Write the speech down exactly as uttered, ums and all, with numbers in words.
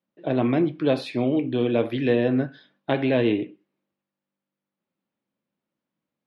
à la manipulation de la vilaine Aglaé.